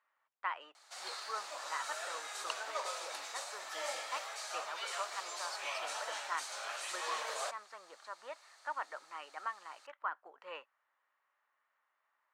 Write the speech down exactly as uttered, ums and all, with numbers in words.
Tại địa phương đã bắt đầu tổ chức thực hiện các cơ chế chính sách để tháo gỡ khó khăn cho thị trường bất động sản. mười bốn phần trăm doanh nghiệp cho biết các hoạt động này đã mang lại kết quả cụ thể.